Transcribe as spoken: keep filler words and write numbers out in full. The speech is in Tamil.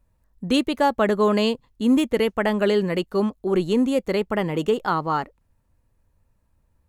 தீபிகா படுகோனே இந்தி திரைப்படங்களில் நடிக்கும் ஒரு இந்திய திரைப்பட நடிகை ஆவார்.